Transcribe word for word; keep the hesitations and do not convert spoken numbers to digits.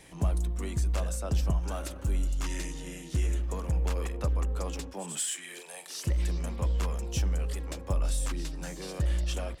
Max de bruit, c'est dans la salle, j'fais un max de bruit, yeah, yeah, yeah. Oh non boy, t'as pas le cardio pour me suivre, nigga. T'es même pas bonne, tu mérites même pas la suite, nigga.